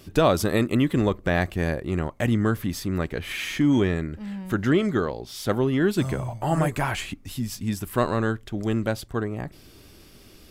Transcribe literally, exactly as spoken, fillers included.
It does, and and you can look back at, you know, Eddie Murphy seemed like a shoo-in mm-hmm. for Dreamgirls several years ago. Oh, oh my gosh, he, he's he's the front runner to win Best Supporting Actor.